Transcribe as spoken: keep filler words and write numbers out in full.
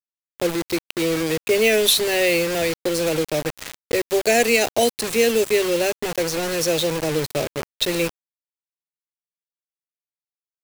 polityki pieniężnej, no i kurs walutowy. Bułgaria od wielu, wielu lat ma tak zwany zarząd walutowy, czyli